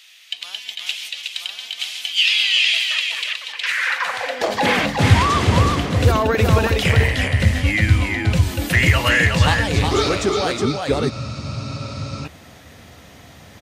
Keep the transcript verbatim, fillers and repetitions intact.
Y'all ready for that? Can you feel it? What you like? You got it.